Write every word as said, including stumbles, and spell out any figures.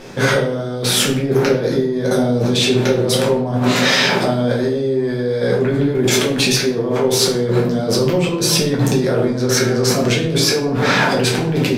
субъекта и защиты «Газпрома», и урегулирует в том числе вопросы задолженности и организации газоснабжения в целом республики.